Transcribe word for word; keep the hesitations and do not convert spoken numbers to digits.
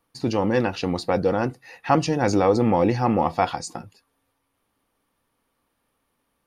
تو جامعه نقش مثبت دارند، همچنین از لحاظ مالی هم موفق هستند.